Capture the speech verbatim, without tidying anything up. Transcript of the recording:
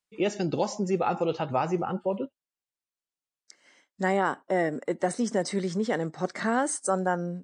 Erst wenn Drosten sie beantwortet hat, war sie beantwortet? Naja, ähm, das liegt natürlich nicht an dem Podcast, sondern